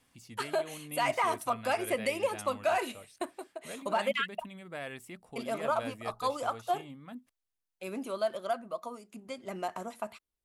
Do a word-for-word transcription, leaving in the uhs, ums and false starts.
پیچیده و نمیشه ساعتها هتفكري صدقيني هتفكري وبعدين انت بتوني يبقى بررسيه كليه الإغراء بيبقى قوي اكتر. من... يا بنتي والله الاغراء بيبقى قوي جدا لما اروح فاتحه